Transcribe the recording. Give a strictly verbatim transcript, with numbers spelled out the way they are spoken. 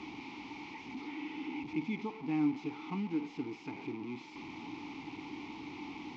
If you drop down to hundredths of a second, you